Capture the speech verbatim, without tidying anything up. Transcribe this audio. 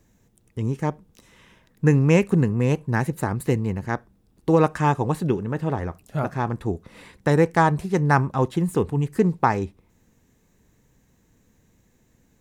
อย่างนี้ครับหนึ่งเมตรคูณหนึ่งเมตรหนาสิบสามเซนเนี่ยนะครับตัวราคาของวัสดุนี่ไม่เท่าไหร่หรอกราคามันถูกแต่ในการที่จะนำเอาชิ้นส่วนพวกนี้ขึ้นไป